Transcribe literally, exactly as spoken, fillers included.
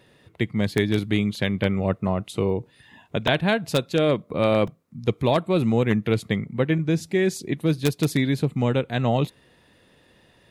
messages being sent and whatnot. So uh, that had such a uh, the plot was more interesting. But in this case, it was just a series of murder, and also